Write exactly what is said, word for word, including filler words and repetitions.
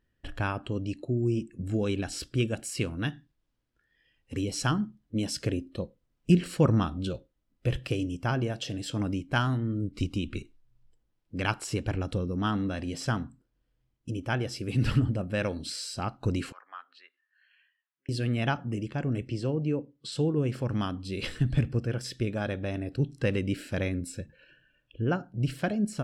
mercato di cui vuoi la spiegazione? Riesan mi ha scritto il formaggio, perché in Italia ce ne sono di tanti tipi. Grazie per la tua domanda, Riesan. In Italia si vendono davvero un sacco di formaggi. Bisognerà dedicare un episodio solo ai formaggi per poter spiegare bene tutte le differenze. La differenza